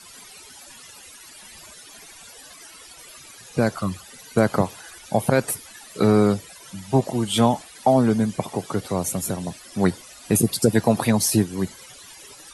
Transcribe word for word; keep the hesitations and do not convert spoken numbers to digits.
D'accord, d'accord. En fait, euh, beaucoup de gens ont le même parcours que toi, sincèrement. Oui. Et c'est tout à fait compréhensible, oui.